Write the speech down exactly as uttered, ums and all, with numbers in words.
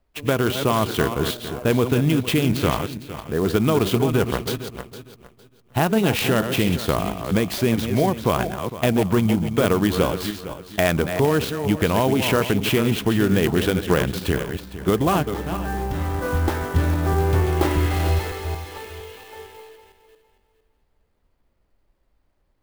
better saw surface than with the new chainsaws. There was a noticeable difference. Having a sharp chainsaw makes things more fun and will bring you better results. And of course, you can always sharpen chains for your neighbors and friends too. Good luck!